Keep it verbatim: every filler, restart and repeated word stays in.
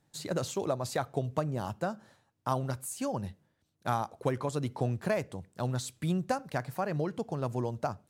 sia da sola, ma sia accompagnata a un'azione, a qualcosa di concreto, a una spinta che ha a che fare molto con la volontà.